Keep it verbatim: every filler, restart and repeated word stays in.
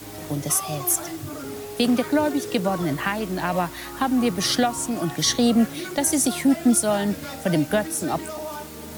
und es hältst. Wegen der gläubig gewordenen Heiden aber haben wir beschlossen und geschrieben, dass sie sich hüten sollen vor dem Götzenopfer